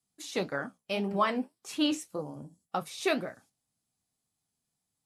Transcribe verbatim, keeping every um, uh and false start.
sugar and one teaspoon of sugar.